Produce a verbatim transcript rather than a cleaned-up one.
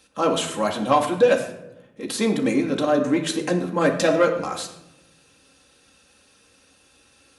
I was frightened half to death. It seemed to me that I had reached the end of my tether at last.